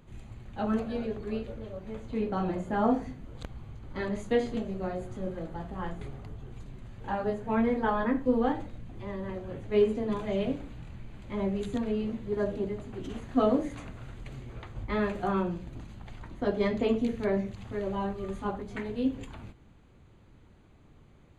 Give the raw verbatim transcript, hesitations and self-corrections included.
I want to give you a brief little history about myself, and especially in regards to the Batas. I was born in La Habana, Cuba, and I was raised in L A, and I recently relocated to the East Coast. And um, so again, thank you for, for allowing me this opportunity.